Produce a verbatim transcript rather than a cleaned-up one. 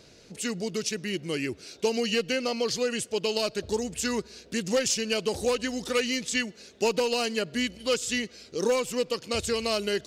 будучи бідною. Тому єдина можливість подолати корупцію – підвищення доходів українців, подолання бідності, розвиток національної економіки.